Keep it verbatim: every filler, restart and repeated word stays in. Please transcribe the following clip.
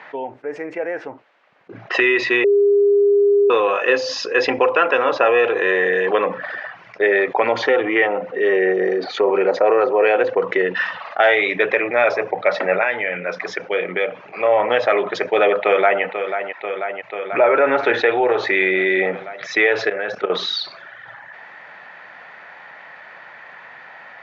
presenciar eso. Sí, sí. Es, es importante, ¿no? Saber, eh, bueno, eh, conocer bien eh, sobre las auroras boreales, porque hay determinadas épocas en el año en las que se pueden ver. No, no es algo que se pueda ver todo el año, todo el año, todo el año, todo el año. La verdad no estoy seguro si, si es en estos